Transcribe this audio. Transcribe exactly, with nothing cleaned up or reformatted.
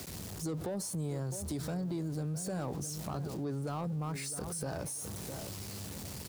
The Bosnians defended themselves but without much success.